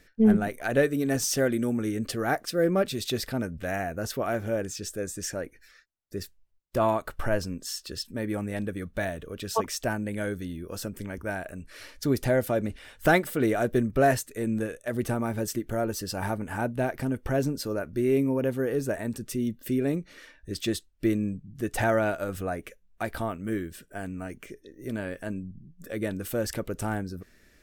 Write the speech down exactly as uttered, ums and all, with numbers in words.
Mm. And like, I don't think it necessarily normally interacts very much. It's just kind of there. That's what I've heard. It's just, there's this like, this dark presence just maybe on the end of your bed or just like standing over you or something like that. And it's always terrified me. Thankfully, I've been blessed in that every time I've had sleep paralysis, I haven't had that kind of presence or that being or whatever it is, that entity feeling. It's just been the terror of like, I can't move. And like, you know, and again, the first couple of times of